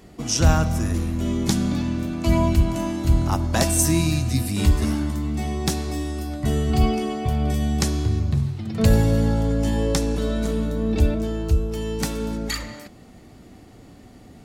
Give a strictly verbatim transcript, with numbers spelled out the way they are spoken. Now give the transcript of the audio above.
A pezzi di vita,